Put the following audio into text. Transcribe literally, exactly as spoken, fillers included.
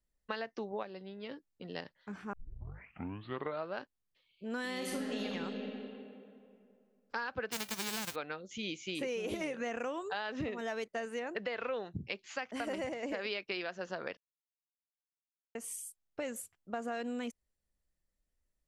mala tuvo a la niña en la Ajá. encerrada. No es un niño. Ah, pero tiene cabello largo, ¿no? Sí, sí, es un Sí, niño. de Room, Ah, sí. como la habitación. The Room, exactamente. Sabía que ibas a saber. Es, pues, basado en una